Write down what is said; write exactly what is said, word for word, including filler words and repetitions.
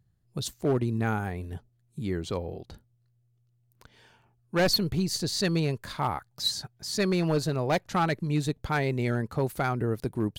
was forty-nine years old. Rest in peace to Simeon Cox. Simeon was an electronic music pioneer and co-founder of the group